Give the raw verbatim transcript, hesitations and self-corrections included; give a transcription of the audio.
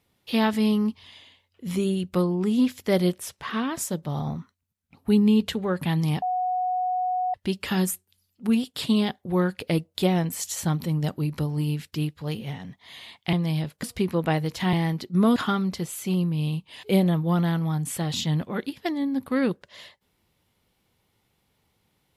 having the belief that it's possible, we need to work on that, because we can't work against something that we believe deeply in. And they have people by the time most come to see me in a one-on-one session or even in the group.